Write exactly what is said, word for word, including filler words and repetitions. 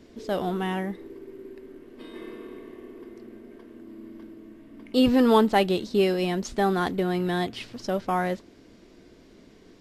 So it won't matter. Even once I get Huey, I'm still not doing much for so far as